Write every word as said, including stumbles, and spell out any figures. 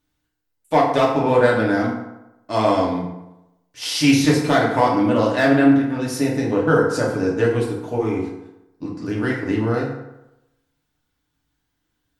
fucked up about Eminem. Um, she's just kind of caught in the middle. Eminem didn't really say anything about her, except for that there goes the Coy Leroy. Leroy.